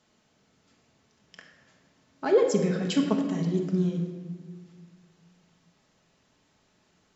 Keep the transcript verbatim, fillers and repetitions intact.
А я тебе хочу повторить ней.